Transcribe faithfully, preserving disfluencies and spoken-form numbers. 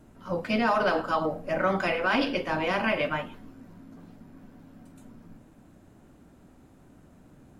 Aukera hor daukagu, erronka ere bai eta beharra ere bai.